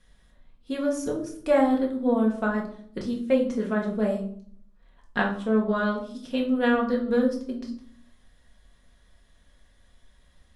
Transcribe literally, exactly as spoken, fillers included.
He was so scared and horrified that he fainted right away. After a while he came round and burst into